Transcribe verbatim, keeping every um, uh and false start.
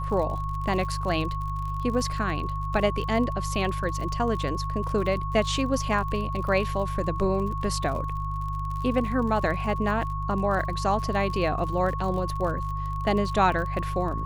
cruel, then exclaimed, "He was kind," but at the end of Sanford's intelligence concluded that she was happy and grateful for the boon bestowed. Even her mother had not a more exalted idea of Lord Elmwood's worth than his daughter had formed.